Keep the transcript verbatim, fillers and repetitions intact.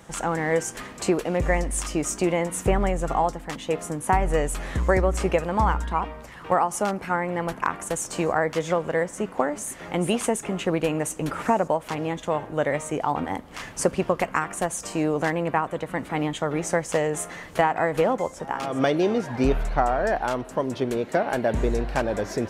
Owners to immigrants to students, families of all different shapes and sizes, we're able to give them a laptop. We're also empowering them with access to our digital literacy course, and Visa is contributing this incredible financial literacy element. So people get access to learning about the different financial resources that are available to them. Uh, my name is Dave Carr. I'm from Jamaica and I've been in Canada since